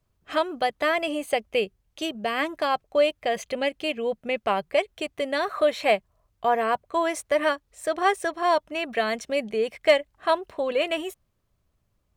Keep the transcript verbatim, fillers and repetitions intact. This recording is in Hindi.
हम बता नहीं सकते कि बैंक आपको एक कस्टमर के रूप में पाकर कितना खुश है और आपको इस तरह सुबह सुबह अपने ब्रांच में देखकर हम फूले नहीं।